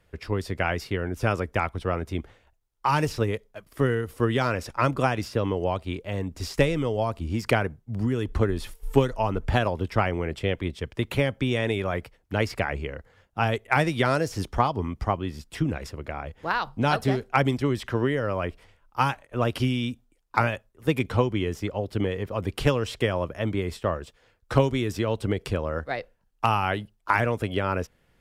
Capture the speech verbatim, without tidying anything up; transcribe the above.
a choice of guys here, and it sounds like Doc was around the team. Honestly, for for Giannis, I'm glad he's still in Milwaukee, and to stay in Milwaukee, he's got to really put his foot on the pedal to try and win a championship. There can't be any like nice guy here. I, I think Giannis's problem probably is too nice of a guy. Wow. Not okay. to. I mean, through his career, like I like he. I think of Kobe as the ultimate if, on the killer scale of N B A stars. Kobe is the ultimate killer. Right. Uh, I don't think Giannis